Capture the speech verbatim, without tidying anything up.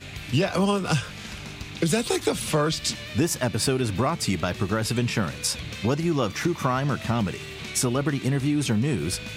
Yeah, well, uh, is that like the first? This episode is brought to you by Progressive Insurance. Whether you love true crime or comedy, celebrity interviews or news,